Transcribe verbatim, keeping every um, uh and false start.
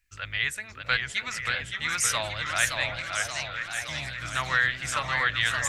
amazing, but he was but he was solid. I think. I think. There's nowhere. He's still nowhere near the